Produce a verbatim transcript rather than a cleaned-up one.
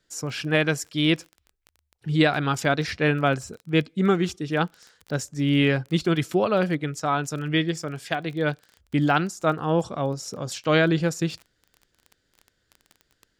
so schnell das geht, hier einmal fertigstellen, weil es wird immer wichtiger, dass die nicht nur die vorläufigen Zahlen, sondern wirklich so eine fertige Bilanz dann auch aus, aus steuerlicher Sicht